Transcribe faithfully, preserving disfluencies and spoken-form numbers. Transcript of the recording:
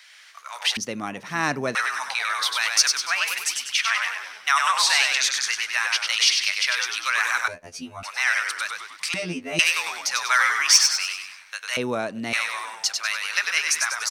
options they might have had, whether hockey or elsewhere, to play for Team China. Now, I'm not saying just because they did that, they should get chosen. You've got to have a, a team on merit, but clearly they thought until very recently that they were nailed to play the Olympics. That was